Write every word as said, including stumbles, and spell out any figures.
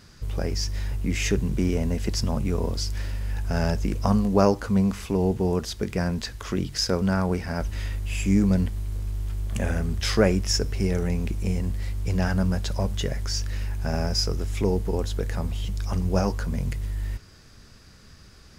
place you shouldn't be in if it's not yours. Uh, the unwelcoming floorboards began to creak, so now we have human um, traits appearing in inanimate objects. Uh, so the floorboards become unwelcoming.